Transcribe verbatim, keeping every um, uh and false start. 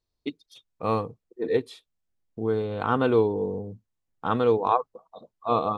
اتش. اه الاتش. وعملوا عملوا عرض. اه